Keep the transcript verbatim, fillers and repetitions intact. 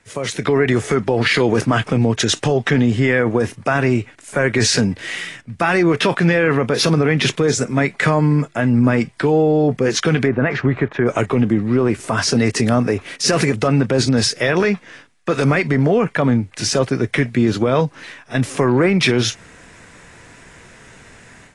First, the Go Radio Football Show with Macklin Motors. Paul Cooney here with Barry Ferguson. Barry, we're talking there about some of the Rangers players that might come and might go, but it's going to be, the next week or two are going to be really fascinating, aren't they? Celtic have done the business early, but there might be more coming to Celtic. There could be as well. And for Rangers,